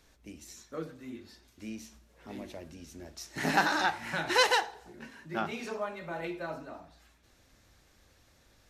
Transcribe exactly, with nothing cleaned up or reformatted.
These. Those are these. These? How these. much are these nuts? the, no. These will run you about eight thousand dollars.